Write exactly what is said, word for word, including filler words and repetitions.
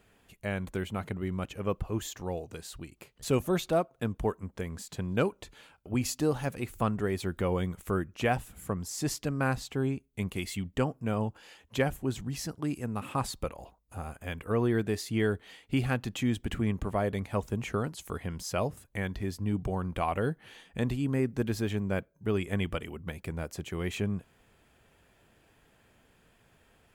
and there's not going to be much of a post roll this week. So first up, important things to note. We still have a fundraiser going for Jeff from System Mastery. In case you don't know, Jeff was recently in the hospital. Uh, and earlier this year, he had to choose between providing health insurance for himself and his newborn daughter, and he made the decision that really anybody would make in that situation.